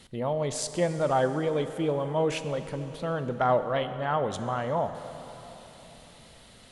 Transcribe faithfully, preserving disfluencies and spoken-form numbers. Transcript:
The only skin that I really feel emotionally concerned about right now is my own.